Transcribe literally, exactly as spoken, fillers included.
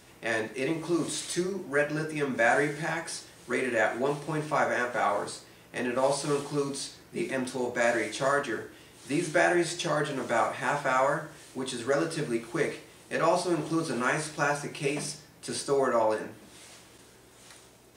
And it includes two red lithium battery packs rated at one point five amp hours, and it also includes the M twelve battery charger. These batteries charge in about half hour, which is relatively quick. It also includes a nice plastic case to store it all in.